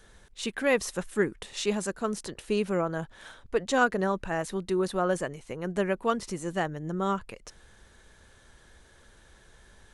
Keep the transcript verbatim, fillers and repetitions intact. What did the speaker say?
She craves for fruit, she has a constant fever on her, but Jargonelle pears will do as well as anything, and there are quantities of them in the market.